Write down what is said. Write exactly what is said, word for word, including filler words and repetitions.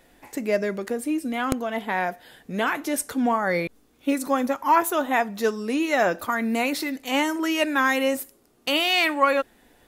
together, because he's now going to have not just Kamari, he's going to also have Jalea, Carnation, and Leonidas, and Royal.